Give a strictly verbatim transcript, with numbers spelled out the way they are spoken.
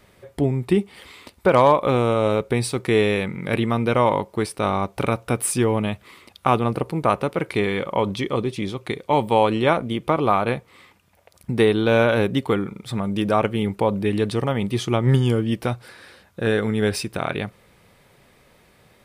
punti, però eh, penso che rimanderò questa trattazione ad un'altra puntata, perché oggi ho deciso che ho voglia di parlare del, eh, di quel, insomma, di darvi un po' degli aggiornamenti sulla mia vita eh, universitaria.